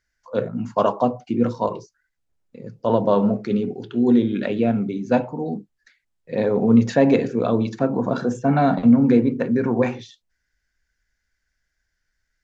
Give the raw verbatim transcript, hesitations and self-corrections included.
مفارقات كبيرة خالص. الطلبة ممكن يبقوا طول الأيام بيذاكروا ونتفاجئ في أو يتفاجئوا في آخر السنة إنهم جايبين تقدير وحش.